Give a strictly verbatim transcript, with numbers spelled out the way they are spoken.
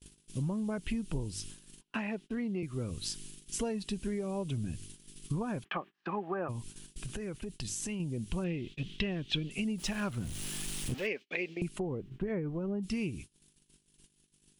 Among my pupils, I have three Negroes, slaves to three aldermen, who I have taught so well that they are fit to sing and play and dance in any tavern, and they have paid me for it very well indeed.